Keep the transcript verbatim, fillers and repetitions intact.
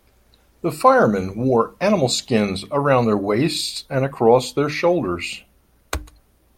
The firemen wore animal skins around their waists and across their shoulders.